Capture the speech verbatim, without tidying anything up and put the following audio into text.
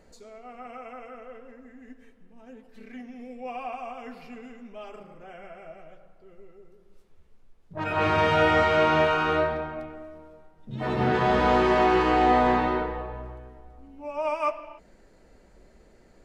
Malgré-moi, je m'arrête.